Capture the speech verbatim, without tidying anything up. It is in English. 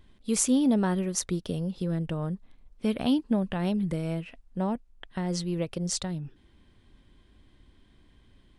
You see, in a manner of speaking, he went on, there ain't no time there, not as we reckons time.